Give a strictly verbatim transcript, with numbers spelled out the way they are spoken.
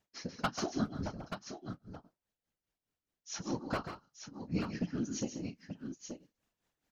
あ、そうなんだ、そうなんだ。そうか、そういうフランス、フランス。